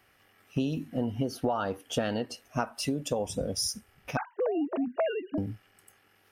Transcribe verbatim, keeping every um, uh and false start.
He and his wife Janet have two daughters, Katherine and Ellen.